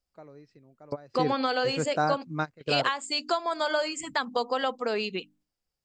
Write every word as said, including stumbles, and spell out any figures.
nunca lo dice y nunca lo va a decir. Como no lo Eso dice, está como, más que claro. Así como no lo dice, tampoco lo prohíbe.